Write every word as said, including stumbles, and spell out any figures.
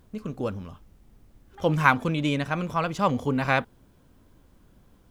นี่คุณกวนผมเหรอผมถามคุณดีๆนะครับมันความรับผิดชอบของคุณนะครับ